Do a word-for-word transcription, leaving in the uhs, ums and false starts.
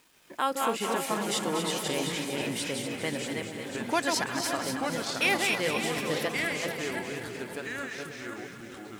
Oud-voorzitter van de historische vereniging Heemstede Pennenbroek. Korte samenvatting. Het eerste deel.